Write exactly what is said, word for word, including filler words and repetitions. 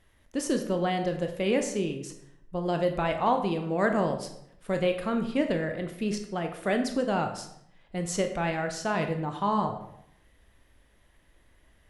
This is the land of the Phæaces, beloved by all the immortals, for they come hither and feast like friends with us, and sit by our side in the hall.